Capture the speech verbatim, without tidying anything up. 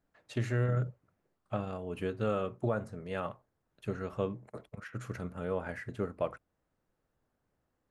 其实，呃，我觉得不管怎么样，就是和同事处成朋友，还是就是保持。